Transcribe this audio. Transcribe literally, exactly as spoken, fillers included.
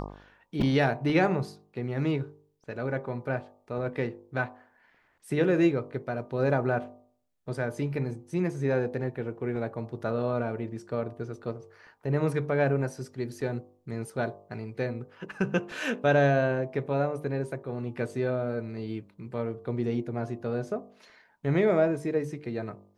Y ya, digamos que mi amigo se logra comprar todo aquello, va. Si yo le digo que para poder hablar, o sea, sin que ne- sin necesidad de tener que recurrir a la computadora, abrir Discord y todas esas cosas, tenemos que pagar una suscripción mensual a Nintendo para que podamos tener esa comunicación y por, con videíto más y todo eso. Mi amigo me va a decir ahí sí que ya no.